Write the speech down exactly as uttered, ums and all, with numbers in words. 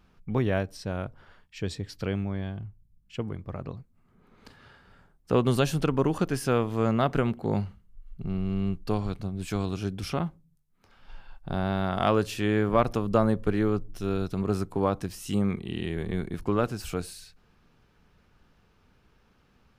бояться, щось їх стримує. Що б ви їм порадили? Та однозначно треба рухатися в напрямку того, до чого лежить душа. Але чи варто в даний період там ризикувати всім і, і, і вкладатись в щось?